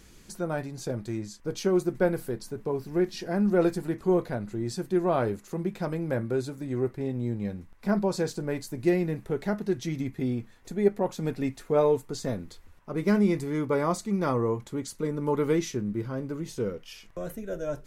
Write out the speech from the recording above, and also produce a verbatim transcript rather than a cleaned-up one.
the nineteen seventies that shows the benefits that both rich and relatively poor countries have derived from becoming members of the European Union. Campos estimates the gain in per capita G D P to be approximately twelve percent. I began the interview by asking Nauro to explain the motivation behind the research. Well, I think that there are